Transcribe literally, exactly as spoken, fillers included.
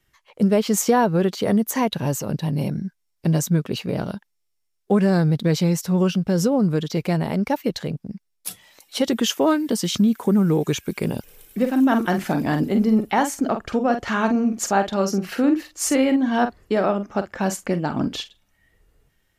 In welches Jahr würdet ihr eine Zeitreise unternehmen, wenn das möglich wäre? Oder mit welcher historischen Person würdet ihr gerne einen Kaffee trinken? Ich hätte geschworen, dass ich nie chronologisch beginne. Wir fangen mal am Anfang an. In den ersten Oktobertagen zweitausendfünfzehn habt ihr euren Podcast gelauncht.